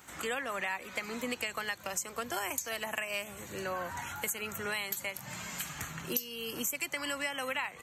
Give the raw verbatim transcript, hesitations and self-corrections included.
quiero lograr, y también tiene que ver con la actuación, con todo esto de las redes, lo, de ser influencer, y, y sé que también lo voy a lograr.